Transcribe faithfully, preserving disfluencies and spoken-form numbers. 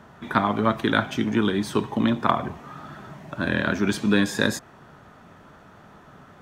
aplicável àquele artigo de lei sob comentário. É, a jurisprudência